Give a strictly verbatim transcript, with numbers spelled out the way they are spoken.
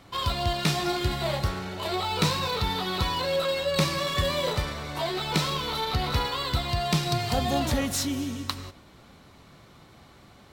寒风吹起